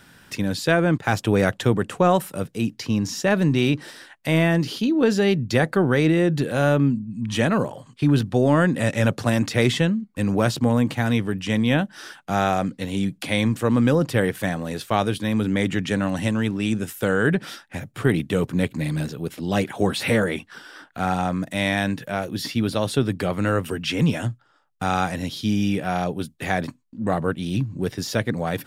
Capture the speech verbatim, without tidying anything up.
eighteen oh seven, passed away October twelfth of eighteen seventy, and he was a decorated um, general. He was born in a plantation in Westmoreland County, Virginia, um, and he came from a military family. His father's name was Major General Henry Lee the third. Had a pretty dope nickname as it with Light Horse Harry. Um, and uh, it was, he was also the governor of Virginia. Uh, and he uh, was had Robert E. with his second wife.